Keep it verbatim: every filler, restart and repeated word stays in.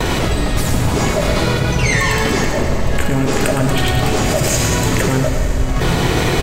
Come on, come on. Come on.